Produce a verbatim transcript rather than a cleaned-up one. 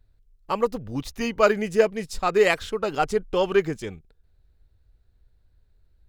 আমরা তো বুঝতেই পারিনি যে আপনি ছাদে একশোটা গাছের টব রেখেছেন!